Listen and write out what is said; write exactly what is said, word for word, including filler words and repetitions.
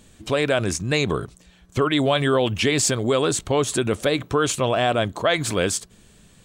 played on his neighbor. thirty-one-year-old Jason Willis posted a fake personal ad on Craigslist